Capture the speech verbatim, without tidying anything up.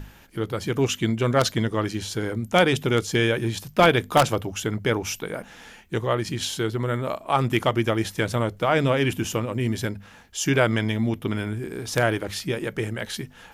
Ruskin, John Ruskin, joka oli siis taidehistorioitsija ja, ja siis taidekasvatuksen perustaja, joka oli siis semmoinen antikapitalisti ja sanoi, että ainoa edistys on, on ihmisen sydämen niin muuttuminen sääliväksi ja, ja pehmeäksi.